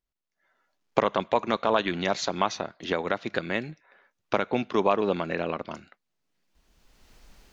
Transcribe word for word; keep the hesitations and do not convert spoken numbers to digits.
Però tampoc no cal allunyar-se massa geogràficament per a comprovar-ho de manera alarmant.